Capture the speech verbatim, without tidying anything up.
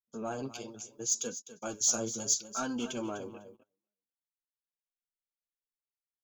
The Lion King is listed by the sightless, undetermined.